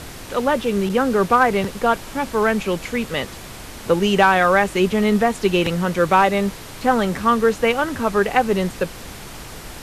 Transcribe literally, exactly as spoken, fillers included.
alleging the younger Biden got preferential treatment. The lead I R S agent investigating Hunter Biden telling Congress they uncovered evidence the